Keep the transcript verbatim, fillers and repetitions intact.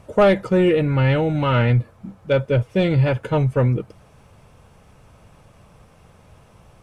quite clear in my own mind that the thing had come from the